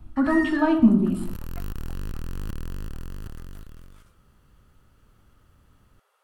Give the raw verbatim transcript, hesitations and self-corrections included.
Or don't you like movies?